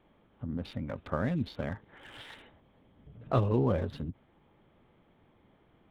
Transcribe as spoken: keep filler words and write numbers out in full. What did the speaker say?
I'm missing a parens there. O as in